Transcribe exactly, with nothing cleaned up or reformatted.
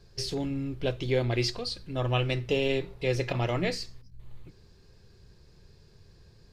Es un platillo de mariscos, normalmente es de camarones.